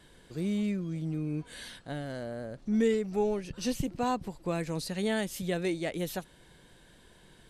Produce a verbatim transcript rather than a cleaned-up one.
Oui, oui, nous. Euh, mais bon, je, je sais pas pourquoi, j'en sais rien. S'il y avait, il y a, il y a certains